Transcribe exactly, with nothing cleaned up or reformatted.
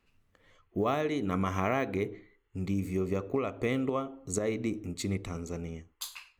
Wali na maharage ndivyo vyakula pendwa zaidi nchini Tanzania.